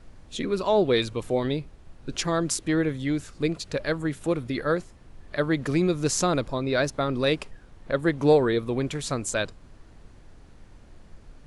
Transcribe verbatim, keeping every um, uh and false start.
She was always before me, the charmed spirit of youth linked to every foot of the earth, every gleam of the sun upon the icebound lake, every glory of the winter sunset.